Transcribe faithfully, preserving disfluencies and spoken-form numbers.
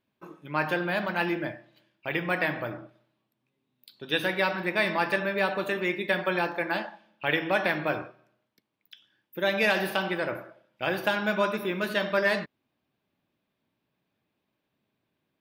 हिमाचल में है, मनाली में हडिम्बा टेम्पल। तो जैसा कि आपने देखा हिमाचल में भी आपको सिर्फ एक ही टेम्पल याद करना है, हडिम्बा टेम्पल। फिर आएंगे राजस्थान की तरफ। राजस्थान में बहुत ही फेमस टेम्पल है